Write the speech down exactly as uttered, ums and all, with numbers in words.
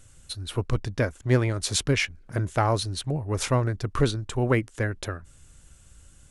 Thousands were put to death merely on suspicion, and thousands more were thrown into prison to await their turn.